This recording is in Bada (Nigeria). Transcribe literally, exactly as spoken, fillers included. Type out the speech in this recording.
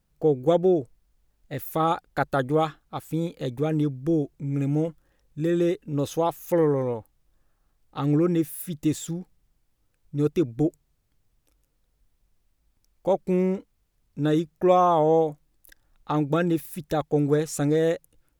Koguabo efa katajua afi ejua nebo ngremo lele nosua flololo anglo ne fitesu niote bo. Kokun na ikloa o angba ne fita kongwe sange